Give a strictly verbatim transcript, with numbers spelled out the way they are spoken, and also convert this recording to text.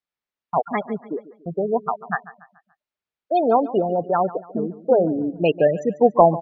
好看一点，你觉得好看，因为你用别人的标准，对于每个人是不公平